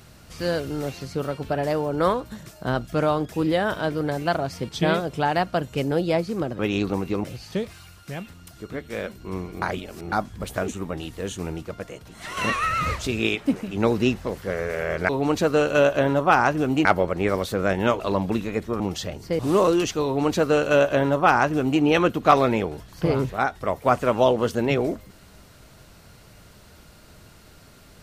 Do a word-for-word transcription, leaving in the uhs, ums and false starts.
no sé si ho recuperareu o no, uh, però en Culla ha donat la recepta sí. clara perquè no hi hagi merder. A veure, una matí... Sí, ja. Jo crec que ai, hi ha bastants urbanites una mica patètics. Eh? O sigui, i no ho dic perquè ha començat a, a nevar, i vam dir, ah, vol venir de la Cerdanya, no, a l'embolic aquest per Montseny. Sí. No, dius que ha començat a, a nevar, i vam dir, anem a tocar la neu. Sí. Clar, però quatre volves de neu